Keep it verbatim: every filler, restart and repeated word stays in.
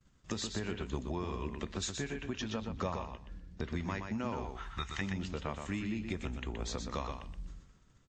the spirit of the world, but the Spirit which is of God, that we might know the things that are freely given to us of God.